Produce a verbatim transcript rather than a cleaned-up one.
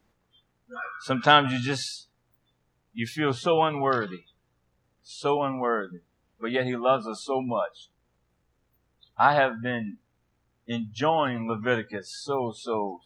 Sometimes you just, you feel so unworthy. So unworthy. But yet He loves us so much. I have been enjoying Leviticus so, so,